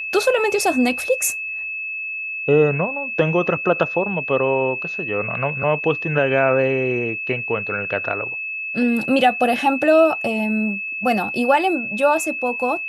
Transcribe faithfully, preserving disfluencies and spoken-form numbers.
¿Tú solamente usas Netflix? Eh, no, no, tengo otras plataformas, pero qué sé yo, no, no, no me he puesto a indagar a ver qué encuentro en el catálogo. Mm, mira, por ejemplo, em, bueno, igual en- yo hace poco